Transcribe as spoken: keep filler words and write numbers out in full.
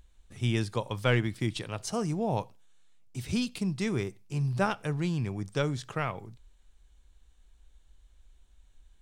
he has got a very big future. And I tell you what, if he can do it in that arena with those crowds,